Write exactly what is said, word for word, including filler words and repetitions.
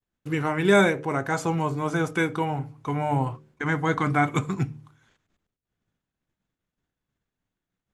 Mi familia de por acá somos, no sé usted cómo, cómo, ¿qué me puede contar?